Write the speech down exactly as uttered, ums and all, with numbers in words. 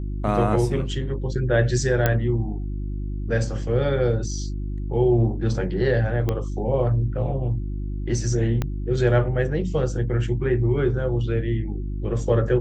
Então Ah, acabou que eu não sim. tive a oportunidade de zerar ali o Last of Us, ou Deus da Guerra, né? God of War. Então, esses aí eu zerava mais na infância, né? Quando eu tinha o Play dois, né? Eu zerei o God of War até o